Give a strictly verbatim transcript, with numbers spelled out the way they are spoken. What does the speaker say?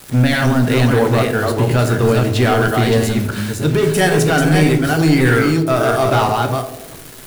Maryland and or Rutgers because of the way the geography is. And the Big Ten is kind of made it clear uh, about